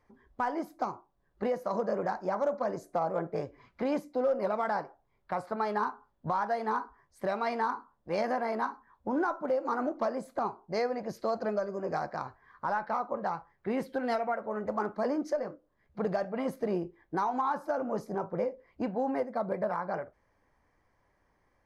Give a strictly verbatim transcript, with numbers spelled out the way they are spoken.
ఫలిస్తాం. ప్రియ సహోదరుడా, ఎవరు ఫలిస్తారు అంటే క్రీస్తులో నిలబడాలి. కష్టమైన, బాధైనా, శ్రమైనా, వేదనైనా ఉన్నప్పుడే మనము ఫలిస్తాం. దేవునికి స్తోత్రం కలుగును గాక. అలా కాకుండా క్రీస్తులు నిలబడకుండా ఉంటే మనం ఫలించలేం. ఇప్పుడు గర్భిణీ స్త్రీ నవమాసాలు మోసినప్పుడే ఈ భూమి మీదకి ఆ బిడ్డ రాగలడు.